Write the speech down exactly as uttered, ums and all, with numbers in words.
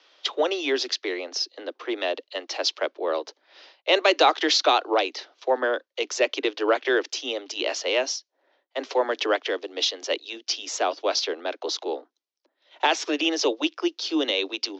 twenty years experience in the pre-med and test prep world, and by Doctor Scott Wright, former Executive Director of T M D S A S and former Director of Admissions at U T Southwestern Medical School. Ask Ladine is a weekly Q and A we do